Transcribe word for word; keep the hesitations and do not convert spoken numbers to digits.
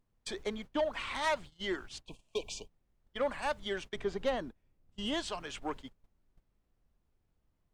to, and you don't have years to fix it. You don't have years because, again, he is on his rookie